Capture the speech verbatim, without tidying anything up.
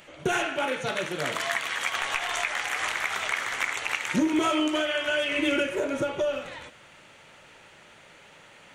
dan Barisan Nasional. Rumah-rumah yang lain ini oleh kerana siapa?